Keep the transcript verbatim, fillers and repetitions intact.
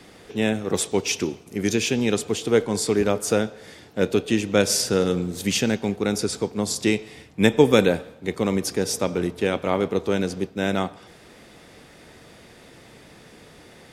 rozpočtu. I vyřešení rozpočtové konsolidace totiž bez zvýšené konkurenceschopnosti nepovede k ekonomické stabilitě a právě proto je nezbytné na